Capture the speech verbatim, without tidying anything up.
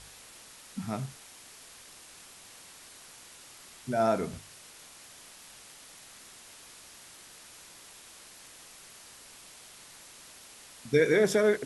Ajá, claro. De- debe ser